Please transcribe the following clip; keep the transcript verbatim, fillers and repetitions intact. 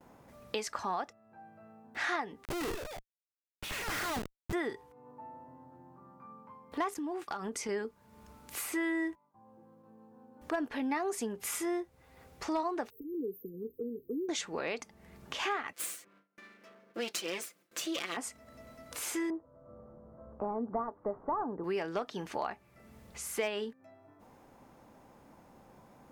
is called 汉字. 汉字. Let's move on to 吃. When pronouncing 吃, pull on the family sound in the English word cats, which is T S, 吃. And that's the sound we are looking for. Say